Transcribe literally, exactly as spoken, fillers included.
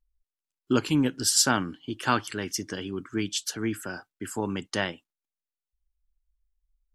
Looking at the sun, he calculated that he would reach Tarifa before midday.